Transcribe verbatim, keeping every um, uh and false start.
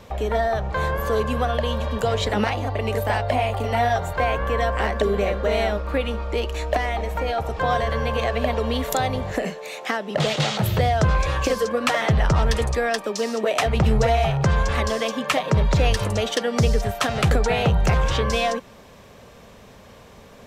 It up. So if you wanna leave, you can go. Shit, I might help a nigga stop packing up. Stack it up, I do that well. Pretty thick, fine as hell. So far that a nigga ever handle me funny, I'll be back on myself. Here's a reminder, all of the girls, the women, wherever you at. I know that he cutting them checks, so make sure them niggas is coming correct. Got you Chanel.